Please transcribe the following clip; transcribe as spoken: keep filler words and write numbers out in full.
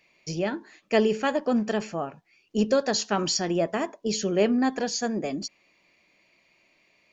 que li fa de contrafort, i tot es fa amb serietat i solemne transcendència.